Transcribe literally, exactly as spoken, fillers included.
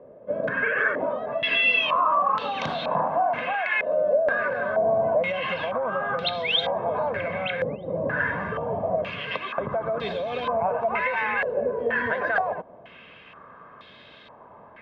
Ahí está, cabrito. Ahora no. Ahí está.